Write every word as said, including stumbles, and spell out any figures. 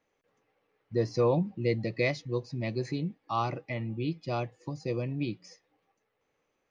The song led the Cashbox Magazine R and B chart for seven weeks.